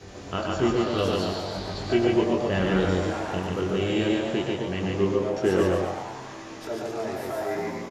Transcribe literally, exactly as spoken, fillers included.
Artsy Club, Springwood Terrace, and Balea Creek Mangrove Trail.